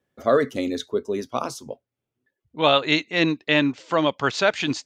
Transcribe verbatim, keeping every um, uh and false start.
hurricane as quickly as possible. Well, it, and and from a perception